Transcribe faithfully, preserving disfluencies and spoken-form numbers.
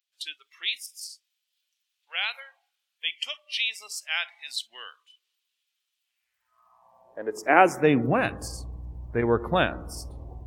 to the priests. Rather, they took Jesus at his word. And it's as they went, they were cleansed.